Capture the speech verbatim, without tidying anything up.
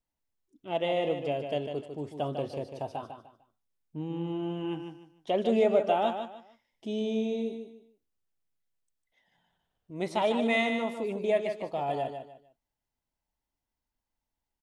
अरे रुक जा, चल कुछ पूछता हूँ तेरे से अच्छा सा। हम्म चल तू ये बता कि मिसाइल मैन ऑफ इंडिया किसको कहा जाता है?